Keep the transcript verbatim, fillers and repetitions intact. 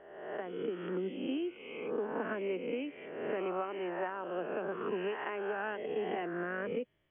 Lucie, en été, vous allez voir des arbres se retrouver ailleurs également.